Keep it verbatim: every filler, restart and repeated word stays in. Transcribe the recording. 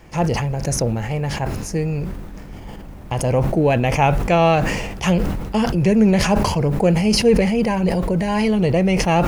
ภาพเดี๋ยวทางเราจะส่งมาให้นะครับซึ่งอาจจะรบกวนนะครับก็ทางอ่ะอีกเรื่องนึงนะครับขอรบกวนให้ช่วยไปให้ดาวใน Agoda ให้เราหน่อยได้ไหมครับ